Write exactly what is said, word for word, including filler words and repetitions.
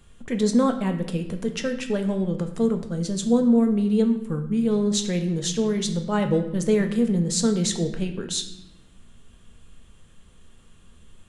Doctor does not advocate that the Church lay hold of the photoplays as one more medium for re-illustrating the stories of the Bible as they are given in the Sunday school papers.